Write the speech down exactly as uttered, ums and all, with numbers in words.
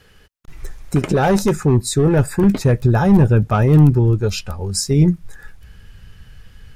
Die gleiche Funktion erfüllt der kleinere Baienburger Stausee.